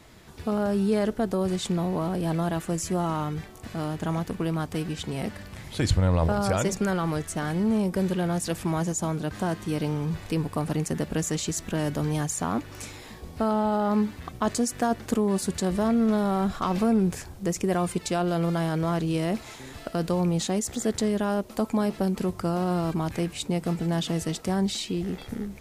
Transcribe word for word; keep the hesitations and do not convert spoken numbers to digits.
Ieri, pe douăzeci și nouă ianuarie, a fost ziua dramaturgului Matei Vișniec. Să-i spunem la mulți ani. Să-i spunem la mulți ani. Gândurile noastre frumoase s-au îndreptat ieri în timpul conferinței de presă și spre domnia sa. Acest teatru sucevean, având deschiderea oficială în luna ianuarie două mii șaisprezece, era tocmai pentru că Matei Vișniec împlinea șaizeci de ani și